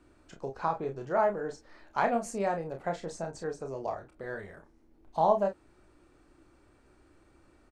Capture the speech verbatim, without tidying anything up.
electrical copy of the drivers, I don't see adding the pressure sensors as a large barrier. All that